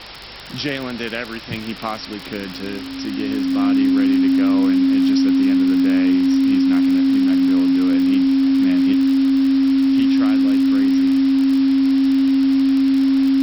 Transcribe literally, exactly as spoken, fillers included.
Jalen did everything he possibly could to to get his body ready to go, and, and just at the end of the day, he's, he's not gonna he's not gonna be able to do it. And he, man, he he tried like crazy.